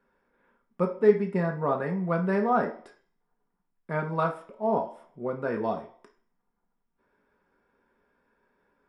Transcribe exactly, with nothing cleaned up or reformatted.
But they began running when they liked, and left off when they liked.